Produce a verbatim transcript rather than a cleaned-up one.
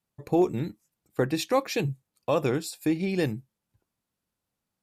potent for destruction, others for healing.